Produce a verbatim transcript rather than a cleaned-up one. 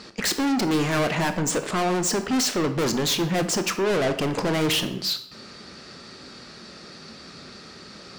Explain to me how it happens that following so peaceful a business you had such warlike inclinations.